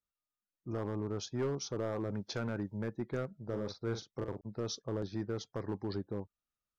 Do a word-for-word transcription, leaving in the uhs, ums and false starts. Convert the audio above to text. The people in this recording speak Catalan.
La valoració serà la mitjana aritmètica de les tres preguntes elegides per l'opositor.